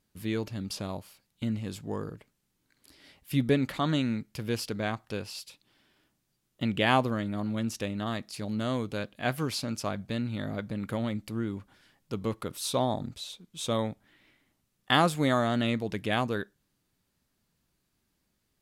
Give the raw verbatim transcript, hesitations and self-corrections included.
revealed himself in his word. If you've been coming to Vista Baptist and gathering on Wednesday nights, you'll know that ever since I've been here, I've been going through the book of Psalms. So as we are unable to gather